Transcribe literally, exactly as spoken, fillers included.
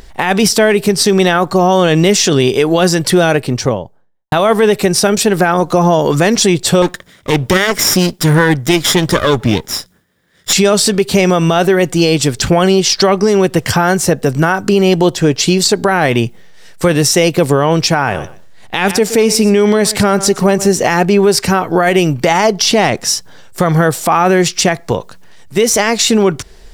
Abby started consuming alcohol, and initially it wasn't too out of control. However, the consumption of alcohol eventually took a backseat to her addiction to opiates. She also became a mother at the age of twenty, struggling with the concept of not being able to achieve sobriety for the sake of her own child. After facing numerous consequences, Abby was caught writing bad checks from her father's checkbook. This action would